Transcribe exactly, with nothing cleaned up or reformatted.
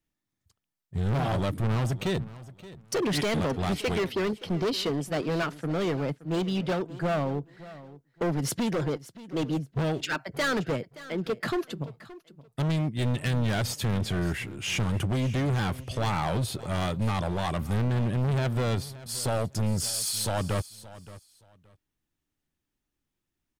Yeah, I left when I was a kid. It's understandable. You figure if you're in conditions that you're not familiar with, maybe you don't go over the speed limit. Maybe you well, drop it down a bit and get comfortable. I mean, and, and yes, to answer Shunt, we do have plows, uh, not a lot of them, and, and we have the salt and sawdust.